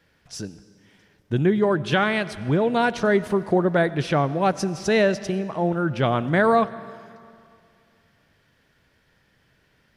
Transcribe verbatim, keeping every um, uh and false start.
The New York Giants will not trade for quarterback Deshaun Watson, says team owner John Mara.